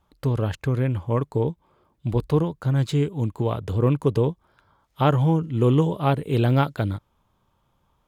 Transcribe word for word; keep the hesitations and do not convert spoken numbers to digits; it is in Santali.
ᱛᱚ ᱨᱮᱥᱴᱩᱨᱮᱱᱴ ᱦᱚᱲ ᱠᱚ ᱵᱚᱛᱚᱨᱚᱜ ᱠᱟᱱᱟ ᱡᱮ ᱩᱱᱠᱩᱣᱟᱜ ᱫᱷᱚᱨᱚᱱ ᱠᱚᱫᱚ ᱟᱨᱦᱚᱸ ᱞᱚᱞᱚ ᱟᱨ ᱮᱞᱟᱝᱼᱟᱜ ᱠᱟᱱᱟ ᱾